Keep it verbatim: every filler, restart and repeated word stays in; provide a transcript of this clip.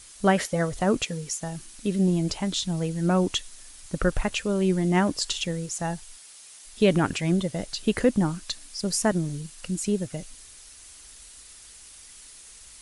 life there without Teresa, even the intentionally remote, the perpetually renounced Teresa. He had not dreamed of it. He could not, so suddenly, conceive of it.